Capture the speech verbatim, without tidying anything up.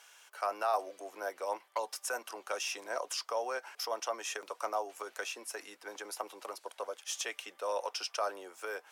kanału głównego od centrum Kasiny, od szkoły. Przyłączamy się do kanału w Kasince i będziemy stamtąd transportować ścieki do oczyszczalni w